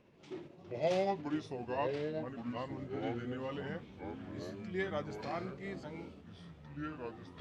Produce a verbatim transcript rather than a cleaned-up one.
बहुत बड़ी सौगात हमारे प्रधानमंत्री जी देने वाले हैं, इसलिए राजस्थान की संग... राजस्थान